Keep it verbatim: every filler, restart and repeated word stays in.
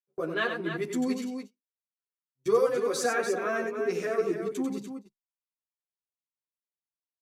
ko natni bituuji joni ko saaje maani ɓuri heewde bituuji